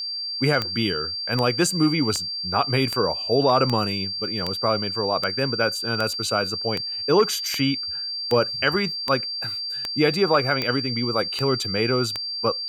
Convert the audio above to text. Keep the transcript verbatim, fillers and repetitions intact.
we have beer, and like this movie was not made for a whole lot of money, but you know, it was probably made for a lot back then, but that's, uh, that's besides the point. It looks cheap, but every, like the idea of like having everything be with like killer tomatoes, but